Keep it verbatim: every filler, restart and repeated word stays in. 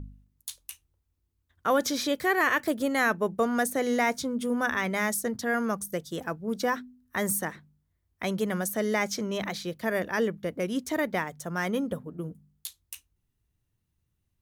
A wace shekara aka gina babban masallacin Juma'a na Central Mosque da ke Abuja? Amsa: An gina masallacin ne a shekarar alif da ɗari tara da tamanin da huɗu.